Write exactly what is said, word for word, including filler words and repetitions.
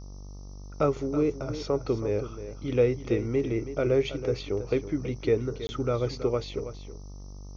Avoué à Saint-Omer, il a été mêlé à l'agitation républicaine sous la Restauration.